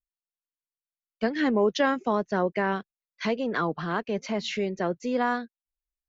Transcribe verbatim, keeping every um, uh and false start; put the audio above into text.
梗係冇將貨就價，睇件牛扒嘅尺寸就知啦